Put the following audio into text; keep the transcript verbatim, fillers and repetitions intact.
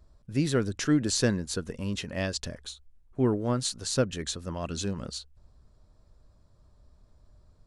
These are the true descendants of the ancient Aztecs, who were once the subjects of the Montezumas.